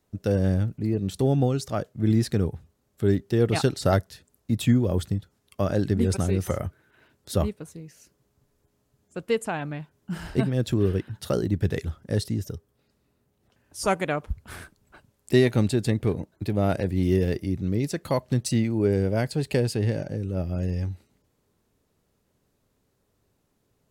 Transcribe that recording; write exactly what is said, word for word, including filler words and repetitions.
der lige er den store målstreg, vi lige skal nå. Fordi det har du ja. selv sagt i tyve afsnit, og alt det, vi lige har præcis. snakket før. Så. Lige præcis. Så det tager jeg med. Ikke mere tuderi. Træd i de pedaler. Er stige afsted. Suck it up. Det jeg kom til at tænke på, det var, at vi er i den metakognitive øh, værktøjskasse her, eller... Øh,